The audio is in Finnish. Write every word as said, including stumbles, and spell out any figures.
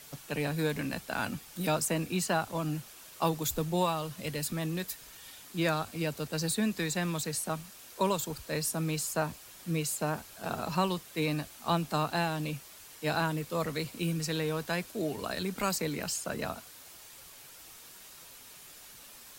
Teatteria hyödynnetään. Ja sen isä on Augusto Boal, edesmennyt. Ja, ja tota, se syntyi semmoisissa olosuhteissa, missä, missä äh, haluttiin antaa ääni ja äänitorvi ihmisille, joita ei kuulla. Eli Brasiliassa ja